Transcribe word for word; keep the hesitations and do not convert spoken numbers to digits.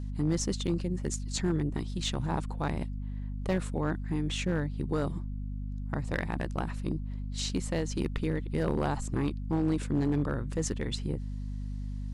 and Missus Jenkins is determined that he shall have quiet. Therefore, I am sure he will," Arthur added, laughing. "She says he appeared ill last night, only from the number of visitors he had